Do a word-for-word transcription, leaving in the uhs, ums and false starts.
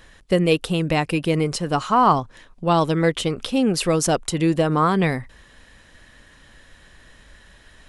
Then they came back again into the hall, while the merchant kings rose up to do them honor.